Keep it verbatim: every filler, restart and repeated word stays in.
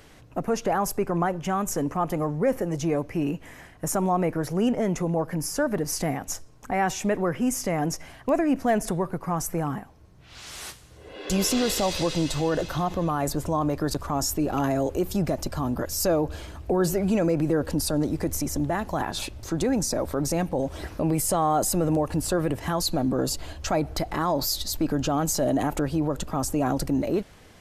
A push to oust Speaker Mike Johnson prompting a rift in the G O P as some lawmakers lean into a more conservative stance. I asked Schmidt where he stands and whether he plans to work across the aisle. Do you see yourself working toward a compromise with lawmakers across the aisle if you get to Congress? So, or is there, you know, maybe there a concern that you could see some backlash for doing so? For example, when we saw some of the more conservative House members try to oust Speaker Johnson after he worked across the aisle to get an aid.